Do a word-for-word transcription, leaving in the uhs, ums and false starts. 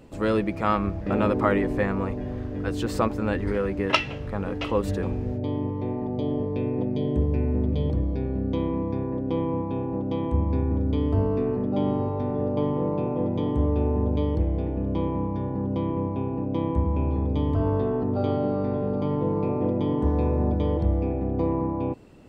Really become another part of your family. It's just something that you really get kind of close to.